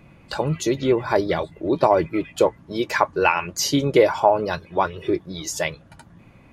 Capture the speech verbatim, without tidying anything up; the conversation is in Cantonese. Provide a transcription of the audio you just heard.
統主要係由古代越族以及南遷嘅漢人混血而成